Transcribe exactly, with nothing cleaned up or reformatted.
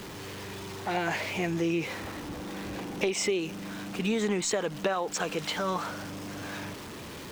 uh, and the A C. Could use a new set of belts. I could tell